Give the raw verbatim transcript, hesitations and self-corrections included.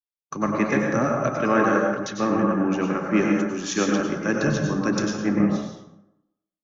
Com a arquitecte, treballa principalment amb museografia, exposicions, habitatges i muntatges efímers.